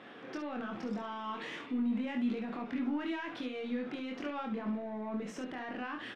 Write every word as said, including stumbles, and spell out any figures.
Nato da un'idea di Lega Coop Liguria che io e Pietro abbiamo messo a terra